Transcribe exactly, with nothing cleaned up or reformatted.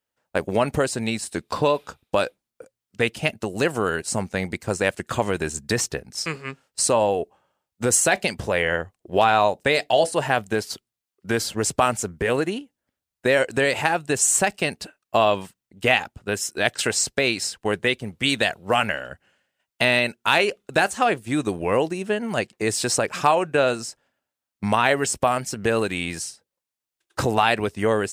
Like one person needs to cook, but they can't deliver something because they have to cover this distance. Mm-hmm. So the second player, while they also have this this responsibility, they they have this second of gap, this extra space where they can be that runner. And I that's how I view the world even. Like, it's just like, how does my responsibilities collide with your